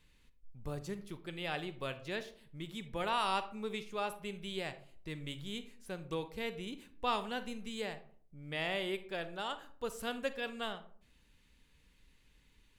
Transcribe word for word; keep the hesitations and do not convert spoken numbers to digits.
बजन चुक्कने आह्‌ली बरजश मिगी बड़ा आत्मविश्वास दिंदी ऐ ते मिगी संदोखै दी भावना दिंदी ऐ। में एह् करना पसंद करनां।